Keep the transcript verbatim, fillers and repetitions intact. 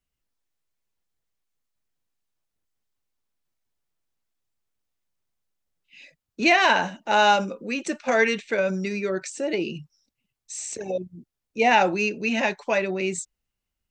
Yeah, um, we departed from New York City. So yeah, we we had quite a ways.